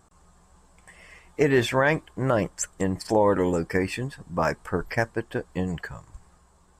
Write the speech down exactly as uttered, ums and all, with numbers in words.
It is ranked ninth in Florida locations by per capita income.